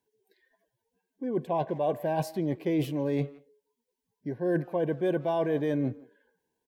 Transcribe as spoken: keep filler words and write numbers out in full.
We would talk about fasting occasionally. You heard quite a bit about it in